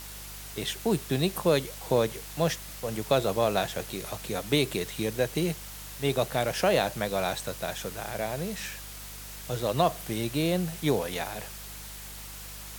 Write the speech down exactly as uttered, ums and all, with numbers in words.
És úgy tűnik, hogy, hogy most mondjuk az a vallás, aki, aki a békét hirdeti, még akár a saját megaláztatásod árán is, az a nap végén jól jár.